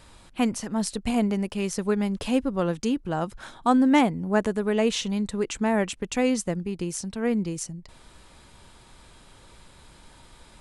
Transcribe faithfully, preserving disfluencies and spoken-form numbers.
Hence it must depend, in the case of women capable of deep love, on the men whether the relation into which marriage betrays them be decent or indecent.